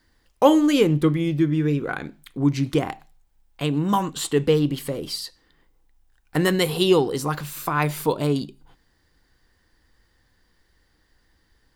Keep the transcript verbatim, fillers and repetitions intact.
Only in W W E, right, would you get a monster babyface, and then the heel is like a five foot eight.